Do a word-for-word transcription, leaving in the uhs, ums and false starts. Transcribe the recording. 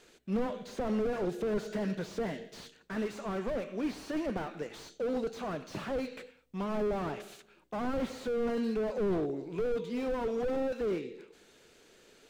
not some little first ten percent. And it's ironic. We sing about this all the time. Take my life. I surrender all. Lord, you are worthy.